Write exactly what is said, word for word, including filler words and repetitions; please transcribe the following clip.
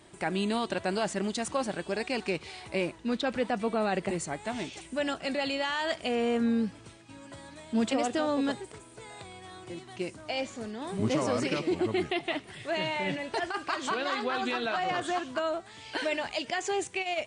camino tratando de hacer muchas cosas. Recuerde que el que... Eh, mucho aprieta, poco abarca. Exactamente. Bueno, en realidad... Eh, mucho en abarca, este momento... El que... Eso, ¿no? Mucho Eso abarca, sí. Bueno, el caso es que... Suena igual bien la puede hacer todo. Bueno, el caso es que...